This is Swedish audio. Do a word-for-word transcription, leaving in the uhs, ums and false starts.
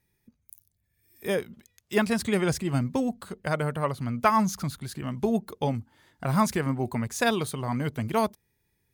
Egentligen skulle jag vilja skriva en bok. Jag hade hört talas om en dansk som skulle skriva en bok om, eller han skrev en bok om Excel och så la han ut den gratis.